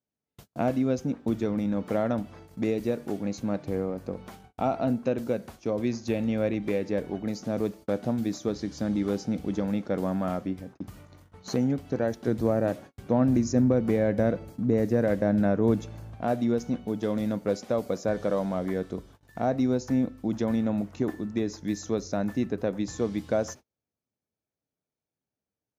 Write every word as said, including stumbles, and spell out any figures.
આ દિવસની ઉજવણીનો પ્રારંભ બે હજાર ઓગણીસમાં થયો હતો. આ અંતર્ગત ચોવીસ જાન્યુઆરી બે હજાર ઓગણીસના રોજ પ્રથમ વિશ્વ શિક્ષણ દિવસની ઉજવણી કરવામાં આવી હતી. સંયુક્ત રાષ્ટ્ર દ્વારા ત્રણ ડિસેમ્બર બે અઢાર બે હજાર અઢારના રોજ આ દિવસની ઉજવણીનો પ્રસ્તાવ પસાર કરવામાં આવ્યો હતો. આ દિવસની ઉજવણીનો મુખ્ય ઉદ્દેશ વિશ્વ શાંતિ તથા વિશ્વ વિકાસ